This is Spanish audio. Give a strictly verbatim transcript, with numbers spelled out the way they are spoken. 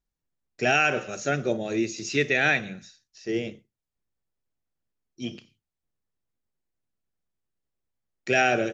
Claro, pasaron como diecisiete años, sí. Y claro,